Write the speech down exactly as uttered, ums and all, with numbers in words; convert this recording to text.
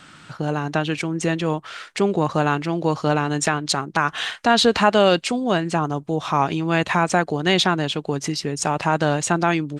荷兰，但是中间就中国荷兰、中国荷兰的这样长大，但是他的中文讲的不好，因为他在国内上的也是国际学校，他的相当于母